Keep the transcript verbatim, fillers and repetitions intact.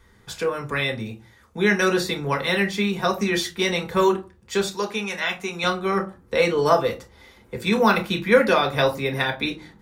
Astro and Brandy. We are noticing more energy, healthier skin and coat, just looking and acting younger. They love it. If you want to keep your dog healthy and happy,